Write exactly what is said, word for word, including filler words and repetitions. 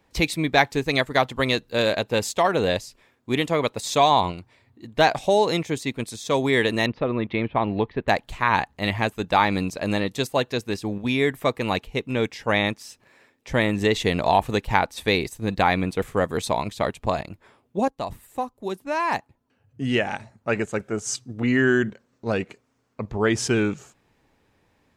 takes me back to the thing I forgot to bring it uh, at the start of this. We didn't talk about the song. That whole intro sequence is so weird, and then suddenly James Bond looks at that cat, and it has the diamonds, and then it just like does this weird fucking like hypno-trance transition off of the cat's face, and the Diamonds Are Forever song starts playing. What the fuck was that? Yeah, like it's like this weird, like abrasive